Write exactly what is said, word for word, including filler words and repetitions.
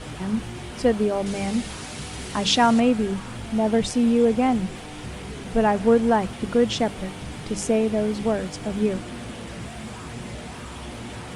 said the old man. "I shall maybe never see you again, but I would like the Good Shepherd to say those words of you."